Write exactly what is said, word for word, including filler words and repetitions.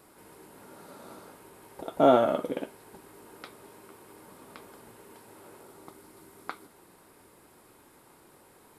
Uh, okay.